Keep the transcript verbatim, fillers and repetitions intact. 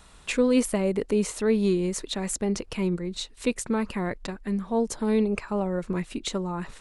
truly say that these three years which I spent at Cambridge fixed my character and the whole tone and colour of my future life.